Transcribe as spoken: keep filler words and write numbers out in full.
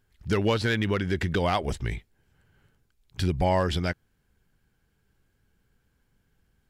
There wasn't anybody that could go out with me to the bars and that.